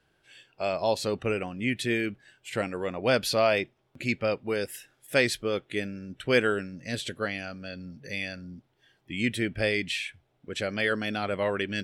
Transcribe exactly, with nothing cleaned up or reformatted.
Uh, also put it on YouTube. I was trying to run a website, keep up with Facebook and Twitter and Instagram and, and the YouTube page, which I may or may not have already